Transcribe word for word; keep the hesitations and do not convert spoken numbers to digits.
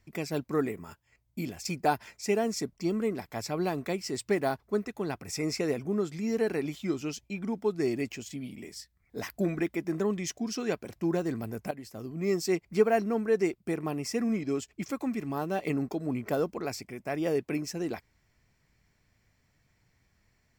al problema. Y la cita será en septiembre en la Casa Blanca y se espera cuente con la presencia de algunos líderes religiosos y grupos de derechos civiles. La cumbre, que tendrá un discurso de apertura del mandatario estadounidense, llevará el nombre de Permanecer Unidos y fue confirmada en un comunicado por la secretaria de prensa de la